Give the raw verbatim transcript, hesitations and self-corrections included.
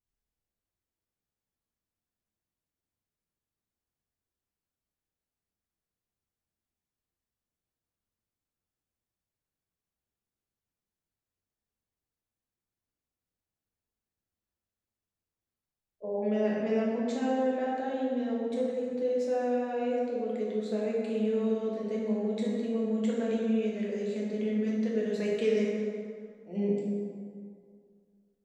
O me da, me da mucha lata y me da mucha tristeza esto porque tú sabes que yo te tengo mucha estima y mucho cariño y te lo dije anteriormente, pero sabes que de- mm,